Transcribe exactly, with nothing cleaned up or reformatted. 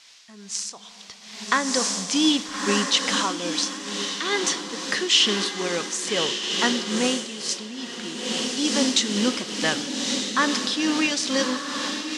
and soft and of deep rich colors, and the cushions were of silk and made you sleepy even to look at them, and curious little